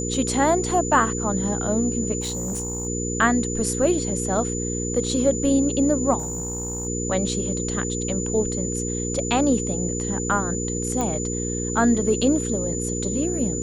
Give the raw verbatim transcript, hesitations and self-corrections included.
She turned her back on her own convictions and persuaded herself that she had been in the wrong when she had attached importance to anything that her aunt had said under the influence of delirium.